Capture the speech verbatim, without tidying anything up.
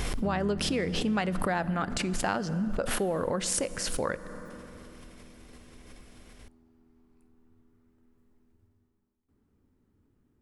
Why, look here, he might have grabbed not two thousand, but four or six for it.